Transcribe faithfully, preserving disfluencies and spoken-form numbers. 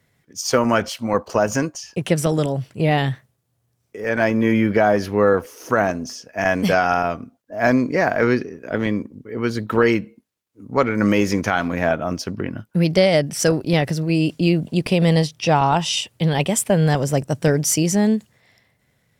so much more pleasant. It gives a little, yeah. And I knew you guys were friends, and um, and yeah, it was. I mean, it was a great. What an amazing time we had on Sabrina. We did. So yeah, because we you you came in as Josh, and I guess then that was like the third season.